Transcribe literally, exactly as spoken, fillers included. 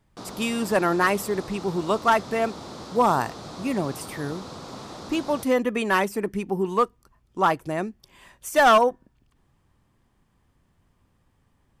Skews and are nicer to people who look like them? What? You know it's true. People tend to be nicer to people who look like them. So